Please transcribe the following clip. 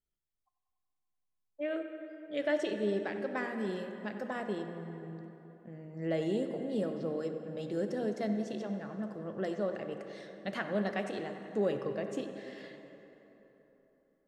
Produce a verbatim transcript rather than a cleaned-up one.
Như như các chị thì bạn cấp ba thì bạn cấp ba thì ừm, ừm, lấy cũng nhiều rồi, mấy đứa chơi chân với chị trong nhóm là cũng cũng lấy rồi, tại vì nói thẳng luôn là các chị là tuổi của các chị